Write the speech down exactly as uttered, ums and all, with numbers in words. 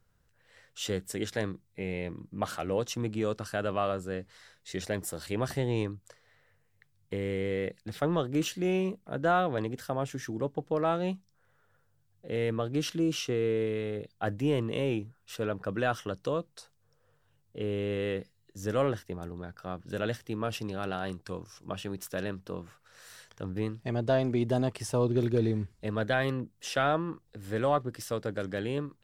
שיש להם אה, מחלות שמגיעות אחרי הדבר הזה, שיש להם צרכים אחרים. אה, לפעמים מרגיש לי, אדר, ואני אגיד לך משהו שהוא לא פופולרי, אה, מרגיש לי שה-די אן איי של המקבלי ההחלטות, אה, זה לא ללכת עם הלומי הקרב, זה ללכת עם מה שנראה לעין טוב, מה שמצטלם טוב. אתה מבין? הם עדיין בעידן הכיסאות גלגלים. הם עדיין שם, ולא רק בכיסאות הגלגלים,